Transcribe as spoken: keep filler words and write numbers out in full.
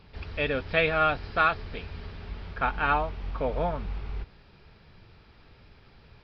Edoteha sasti, ka'al kohon.